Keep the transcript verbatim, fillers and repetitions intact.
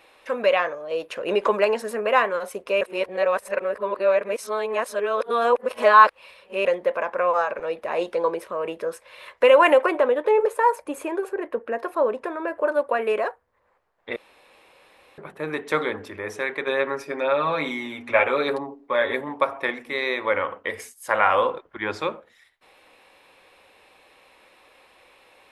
en verano, de hecho, y mi cumpleaños es en verano, así que no lo va a hacer, no es como que verme soña, solo todo búsqueda eh, para probar, ¿no? Y ahí tengo mis favoritos. Pero bueno, cuéntame, tú también me estabas diciendo sobre tu plato favorito, no me acuerdo cuál era. El pastel de choclo en Chile, ese es el que te había mencionado y claro, es un, pa- es un pastel que, bueno, es salado, curioso.